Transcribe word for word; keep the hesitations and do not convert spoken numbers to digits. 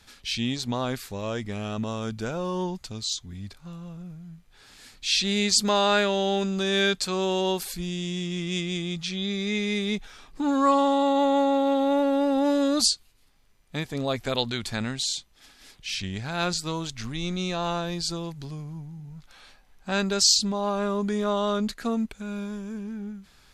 She's my Phi Gamma Delta sweetheart. She's my own little Fiji Rose. Anything like that'll do, tenors. She has those dreamy eyes of blue and a smile beyond compare.